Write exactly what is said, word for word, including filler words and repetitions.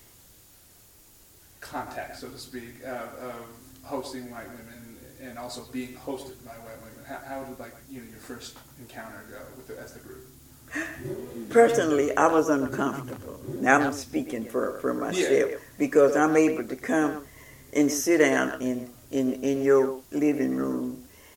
contact, so to speak, uh, of hosting white women and also being hosted by white women? How, how did like you know your first encounter go with the, as the group? Personally, I was uncomfortable. Now I'm speaking for, for myself yeah. because I'm able to come and sit down in, in, in your living room